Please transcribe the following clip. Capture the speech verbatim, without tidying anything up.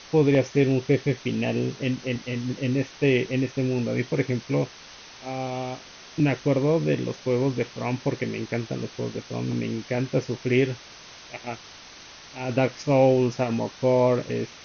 podría ser un jefe final en, en, en, en este, en este mundo. A mí, por ejemplo, ah, me acuerdo de los juegos de From porque me encantan los juegos de From, me encanta sufrir. Ajá. A Dark Souls, Armored Core,